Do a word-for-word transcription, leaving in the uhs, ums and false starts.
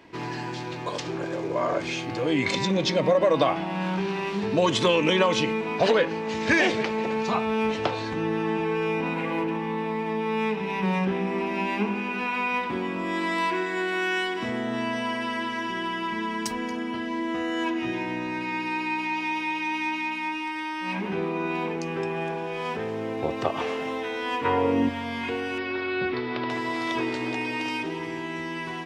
これはひどい傷口がバラバラだ。もう一度縫い直し運べ。へい。さあ。終わった。